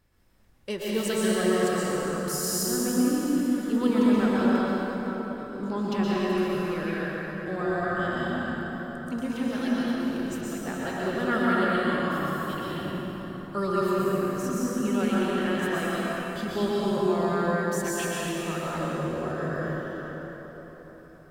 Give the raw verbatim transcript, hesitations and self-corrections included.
It feels like their life is absurd, even when you're talking about like, longevity of career, or um, if you're talking about like stuff like that, like the women are running off in early forties, you know what I mean? As like people who are sexually